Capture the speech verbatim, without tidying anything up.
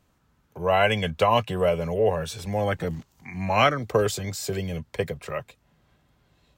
riding a donkey rather than a warhorse. It's more like a modern person sitting in a pickup truck.